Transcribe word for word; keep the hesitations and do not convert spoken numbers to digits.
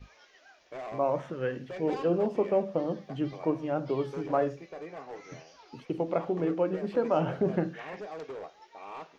Nossa, velho. Tipo, eu não sou tão fã de cozinhar doces, mas se for pra comer, pode me chamar.